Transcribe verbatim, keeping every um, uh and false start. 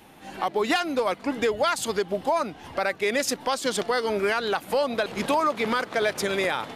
apoyando al Club de Guasos de Pucón para que en ese espacio se pueda congregar la fonda y todo lo que marca la chilenidad.